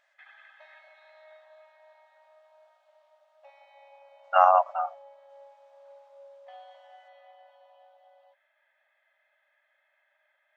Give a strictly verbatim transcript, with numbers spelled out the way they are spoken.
Não, não.